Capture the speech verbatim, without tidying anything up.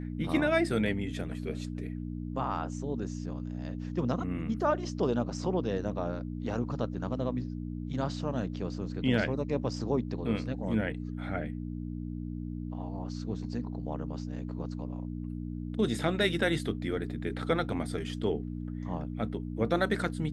息長いですよね、ミュージシャンの人たちって。まあそうですよね。でもなんかギタリストでなんかソロでなんかやる方ってなかなかいらっしゃらない気がするんですけど、それだけやっぱすごいってことですね。うん、このいない。はい。ああ、すごいですね。全国回れますね、くがつから。当時三大ギタリストって言われてて、高中正義と、はい、あと渡辺克美